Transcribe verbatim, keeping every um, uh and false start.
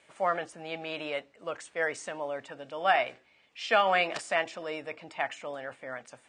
performance in the immediate looks very similar to the delayed, showing essentially the contextual interference effect.